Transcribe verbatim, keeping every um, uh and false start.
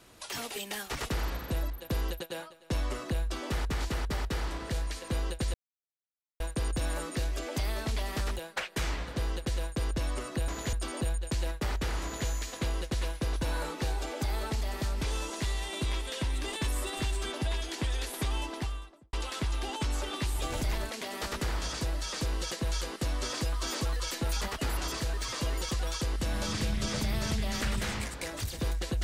Toby now.